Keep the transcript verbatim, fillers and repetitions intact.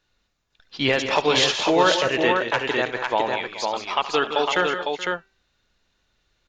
He has published four edited academic volumes on popular culture,